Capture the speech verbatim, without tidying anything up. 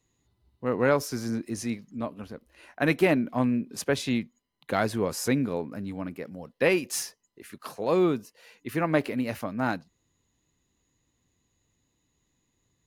Where, where else is is he not going to? And again, on especially guys who are single and you want to get more dates, if you're clothed, if you don't make any effort on that,